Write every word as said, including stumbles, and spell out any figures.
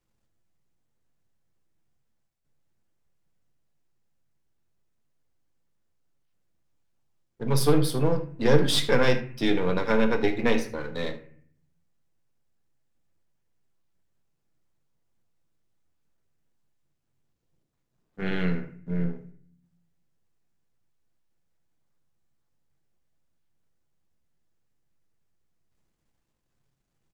でもそれ、その、やるしかないっていうのがなかなかできないですからね。うん、うん。